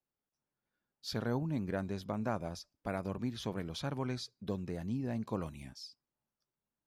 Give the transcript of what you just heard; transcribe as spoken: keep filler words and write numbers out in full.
Se reúne en grandes bandadas para dormir sobre los árboles donde anida en colonias.